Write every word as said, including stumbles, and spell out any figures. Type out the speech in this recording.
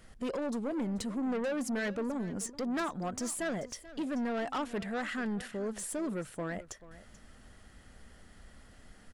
The old woman to whom the rosemary belongs did not want to sell it, even though I offered her a handful of silver for it.